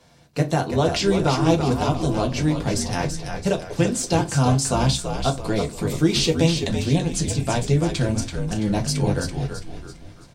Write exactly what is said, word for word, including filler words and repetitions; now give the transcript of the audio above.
Get that Get luxury, that luxury vibe, vibe without the luxury, luxury price tag. Tag. Hit up quince.com slash upgrade for free shipping and three sixty-five day returns on your next order.